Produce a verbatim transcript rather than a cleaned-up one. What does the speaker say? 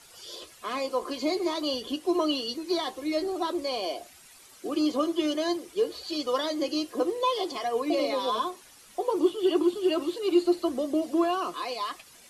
아이고 그 세상에 귓구멍이 인지야 뚫렸는갑네. 우리 손주는 역시 노란색이 겁나게 잘 어울려요. 어머, 어머, 어머 무슨 소리야 무슨 소리야 무슨 일이 있었어? 뭐, 뭐, 뭐야? 아야